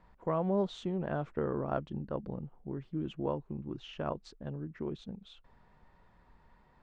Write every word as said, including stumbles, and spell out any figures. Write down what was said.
Cromwell soon after arrived in Dublin, where he was welcomed with shouts and rejoicings.